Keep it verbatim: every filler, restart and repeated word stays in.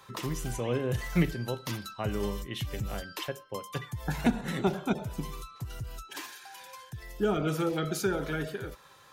begrüßen soll mit den Worten: Hallo, ich bin ein Chatbot. Ja, das, da bist du ja gleich